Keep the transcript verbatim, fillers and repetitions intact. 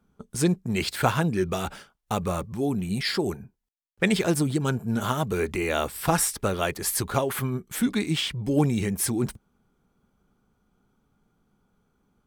sind nicht verhandelbar, aber Boni schon. Wenn ich also jemanden habe, der fast bereit ist zu kaufen, füge ich Boni hinzu und